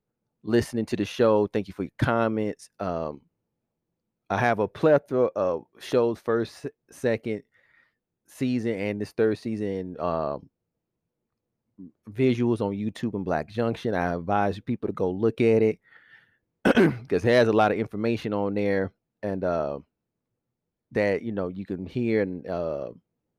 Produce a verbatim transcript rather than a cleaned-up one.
listening to the show. Thank you for your comments. Um, I have a plethora of shows, first, second season, and this third season um, visuals on YouTube and Black Junction. I advise people to go look at it because it has a lot of information on there, and uh, that, you know, you can hear and uh,